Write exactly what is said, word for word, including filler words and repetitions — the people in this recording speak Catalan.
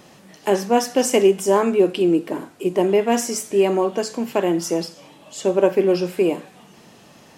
Es va especialitzar en bioquímica i també va assistir a moltes conferències sobre filosofia.